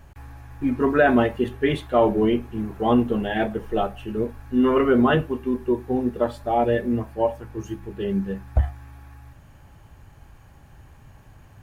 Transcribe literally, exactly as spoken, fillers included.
Il problema è che Space Cowboy, in quanto nerd flaccido, non avrebbe mai potuto contrastare una forza così potente.